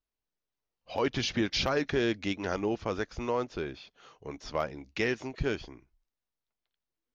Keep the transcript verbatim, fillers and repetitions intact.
Heute spielt Schalke gegen Hannover sechsundneunzig, und zwar in Gelsenkirchen.